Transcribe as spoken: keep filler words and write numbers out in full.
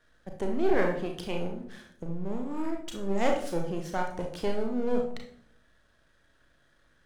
At the nearer he came, the more dreadful he thought the kiln looked.